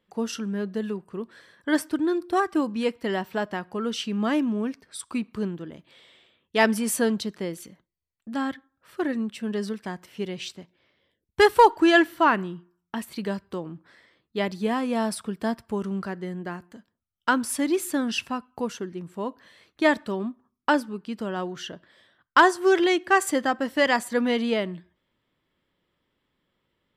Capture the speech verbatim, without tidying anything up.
coșul meu de lucru, răsturnând toate obiectele aflate acolo și mai mult scuipându-le. I-am zis să înceteze, dar fără niciun rezultat, firește. Pe foc cu el, Fanny!" a strigat Tom, iar ea i-a ascultat porunca de îndată. Am sărit să își fac coșul din foc, iar Tom a zbuchit-o la ușă. A zvârlei caseta pe fereastră, Marian!"